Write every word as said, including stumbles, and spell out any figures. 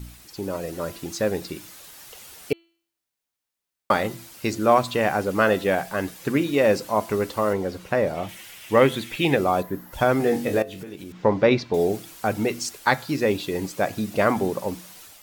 sixty-nine and nineteen seventy. In his last year as a manager and three years after retiring as a player, Rose was penalised with permanent ineligibility from baseball amidst accusations that he gambled on